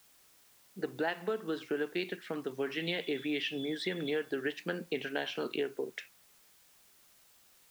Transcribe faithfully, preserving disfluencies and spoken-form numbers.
The Blackbird was relocated from the Virginia Aviation Museum near the Richmond International Airport.